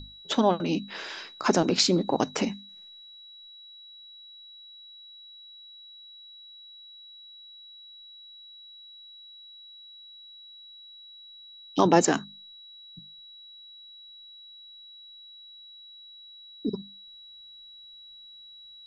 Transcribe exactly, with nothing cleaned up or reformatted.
오천 원이 가장 맥심일 것 같아. 어, 맞아. 음.